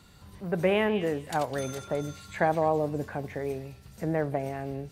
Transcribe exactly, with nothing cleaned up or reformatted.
The band is outrageous. They just travel all over the country in their van.